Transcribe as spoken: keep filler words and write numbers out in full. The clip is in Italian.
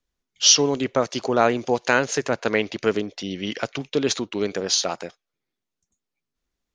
Sono di particolare importanza i trattamenti preventivi a tutte le strutture interessate.